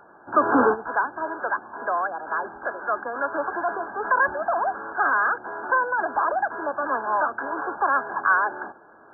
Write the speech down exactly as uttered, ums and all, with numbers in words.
時々一度アサイルトがどうやら大ヒットで続編の制作が決定したらしいで。はあ、そんなの誰が決めたのよ。続編って言ったらあ